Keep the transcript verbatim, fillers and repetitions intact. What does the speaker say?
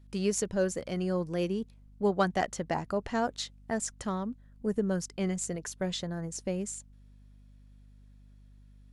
"Do you suppose that any old lady will want that tobacco pouch?" asked Tom, with the most innocent expression on his face.